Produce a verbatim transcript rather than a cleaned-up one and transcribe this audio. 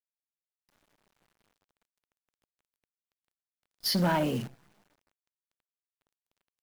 zwei